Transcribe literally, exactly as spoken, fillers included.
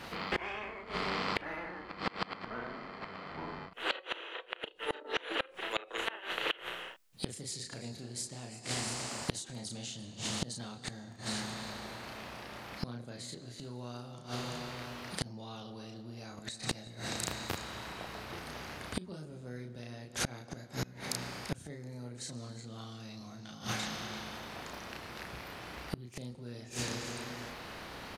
If this is cutting through the static, this transmission is nocturne. Mind if I sit with you a while? We can while away the wee hours together. People have a very bad track record of figuring out if someone is lying or not. You would think with